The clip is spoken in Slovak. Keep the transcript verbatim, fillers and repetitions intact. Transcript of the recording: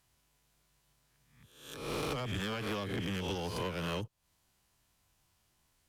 Ktorá by nevadila, keby nebolo otvorené